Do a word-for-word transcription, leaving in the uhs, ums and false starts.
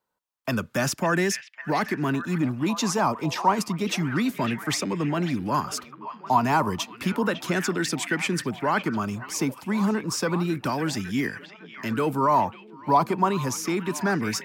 And the best part is, Rocket Money even reaches out and tries to get you refunded for some of the money you lost. On average, people that cancel their subscriptions with Rocket Money save three hundred seventy-eight dollars a year. And overall, Rocket Money has saved its members